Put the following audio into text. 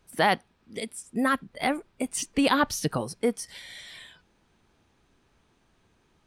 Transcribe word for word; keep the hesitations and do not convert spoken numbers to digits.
that it's not, it's the obstacles. It's,